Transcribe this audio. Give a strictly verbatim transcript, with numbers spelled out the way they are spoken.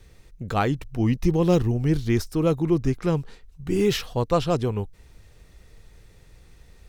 Guide বইতে বলা রোমের রেস্তোরাঁগুলো দেখলাম বেশ হতাশাজনক।